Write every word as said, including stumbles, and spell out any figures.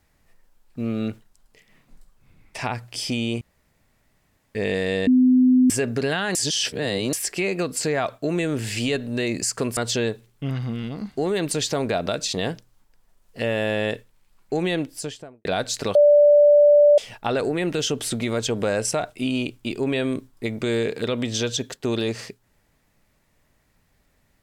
mm, taki yy, zebranie wszystkiego, co ja umiem w jednej, skąd znaczy mm-hmm. umiem coś tam gadać, nie? Yy, umiem coś tam grać trochę, ale umiem też obsługiwać O B S a i, i umiem jakby robić rzeczy, których